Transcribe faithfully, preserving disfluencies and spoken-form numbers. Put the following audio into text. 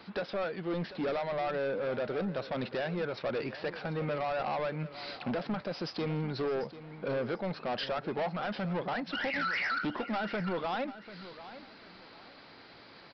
Das war übrigens die Alarmanlage äh, da drin, das war nicht der hier, das war der X sechs, an dem wir gerade arbeiten. Und das macht das System so äh, wirkungsgradstark. Wir brauchen einfach nur reinzugucken, wir gucken einfach nur rein.